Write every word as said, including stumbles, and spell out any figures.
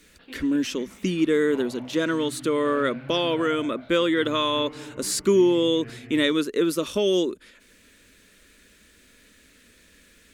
Commercial theater, there was a general store, a ballroom, a billiard hall, a school. You know, it was it was a whole